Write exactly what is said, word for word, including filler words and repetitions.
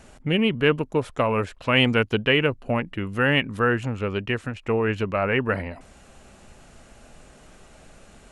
Many biblical scholars claim that the data point to variant versions of the different stories about Abraham.